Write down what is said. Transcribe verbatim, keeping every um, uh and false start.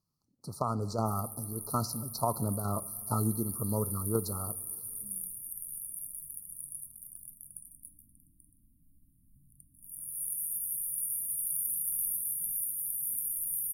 to find a job, and you're constantly talking about how you're getting promoted on your job.